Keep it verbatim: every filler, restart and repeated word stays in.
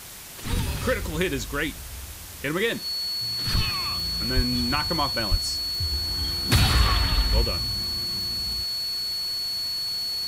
Critical hit is great. Hit him again. And then knock him off balance. Well done.